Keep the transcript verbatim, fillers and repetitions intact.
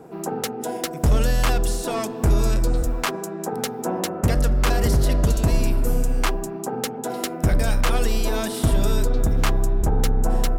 We pull it up, it's all good. Got the baddest chick, believe. I got all of y'all shook.